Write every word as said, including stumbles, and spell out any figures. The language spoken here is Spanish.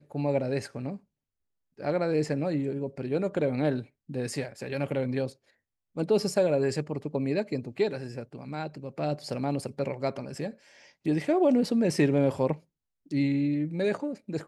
¿Cómo agradezco, no? Agradece, ¿no? Y yo digo, pero yo no creo en él, le decía, o sea, yo no creo en Dios. Entonces agradece por tu comida quien tú quieras, sea tu mamá, tu papá, tus hermanos, el perro, el gato, me decía. Y yo dije, ah, bueno, eso me sirve mejor. Y me dejó,